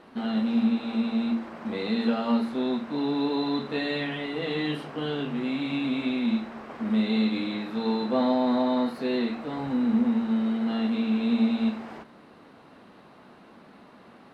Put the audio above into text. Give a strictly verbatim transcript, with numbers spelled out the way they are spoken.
नहीं मेरा सुकूत इश्क भी मेरी ज़ुबान से कम